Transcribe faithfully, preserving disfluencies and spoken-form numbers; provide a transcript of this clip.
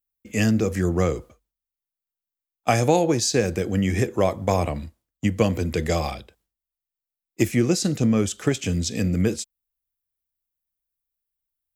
the end of your rope. I have always said that when you hit rock bottom, you bump into God. If you listen to most Christians in the midst